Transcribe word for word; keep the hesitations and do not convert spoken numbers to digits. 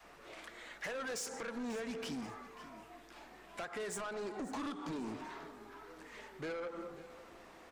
Herodes první veliký, také zvaný Ukrutný, byl